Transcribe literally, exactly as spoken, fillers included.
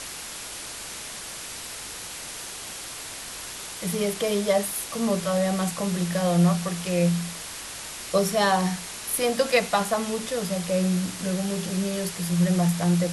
Sí, es que ahí ya es como todavía más complicado, ¿no? Porque, o sea, siento que pasa mucho, o sea, que hay luego muchos niños que sufren bastante